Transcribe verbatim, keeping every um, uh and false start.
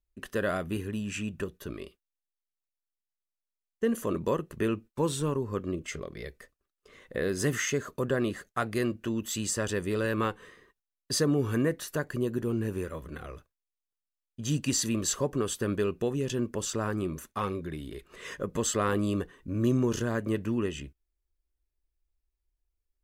která vyhlíží do tmy. Ten von Borg byl pozoruhodný člověk. Ze všech oddaných agentů císaře Viléma se mu hned tak někdo nevyrovnal. Díky svým schopnostem byl pověřen posláním v Anglii, posláním mimořádně důležitým.